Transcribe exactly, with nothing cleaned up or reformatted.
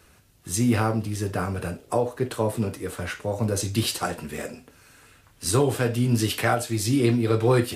Sie haben diese Dame dann auch getroffen und ihr versprochen, dass Sie dicht halten werden. So verdienen sich Kerls wie Sie eben ihre Brötchen.